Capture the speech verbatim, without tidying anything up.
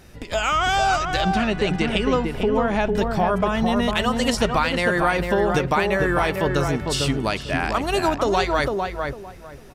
Uh, I'm trying to think. Did Halo four have the carbine in it? I don't think it's the binary rifle. The binary rifle doesn't shoot like that. I'm gonna go with the light rifle.